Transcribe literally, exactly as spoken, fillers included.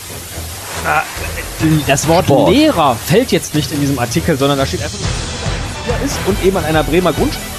Das Wort Sport. Lehrer fällt jetzt nicht in diesem Artikel, sondern da steht einfach, wer ist und eben an einer Bremer Grundschule